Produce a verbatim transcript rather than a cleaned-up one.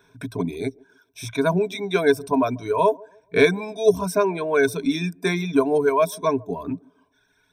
해피토닉, 주식회사 홍진경에서 더 만두요, 엔구 화상영어에서 일 대일 영어회화 수강권,